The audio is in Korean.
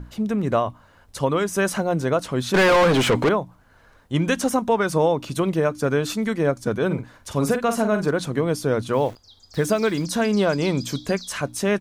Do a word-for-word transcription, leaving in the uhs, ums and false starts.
힘듭니다. 전월세 상한제가 절실해요 해주셨고요. 임대차 삼법에서 기존 계약자든 신규 계약자든 전세가 상한제를 적용했어야죠. 대상을 임차인이 아닌 주택 자체에